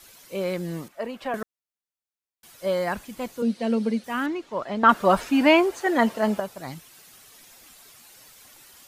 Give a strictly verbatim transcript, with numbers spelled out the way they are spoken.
Eh, Richard eh, architetto italo-britannico, è nato a Firenze nel trentatré.